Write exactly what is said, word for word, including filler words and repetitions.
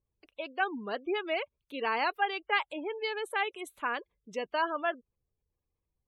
एकदम मध्य में किराया पर एकटा एहन व्यावसायिक स्थान जतय हमर